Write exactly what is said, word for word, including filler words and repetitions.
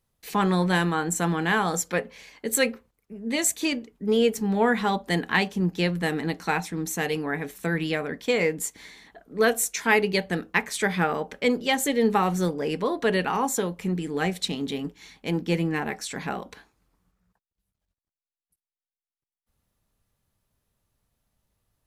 funnel them on someone else. But it's like, this kid needs more help than I can give them in a classroom setting where I have thirty other kids. Let's try to get them extra help. And yes, it involves a label, but it also can be life-changing in getting that extra help.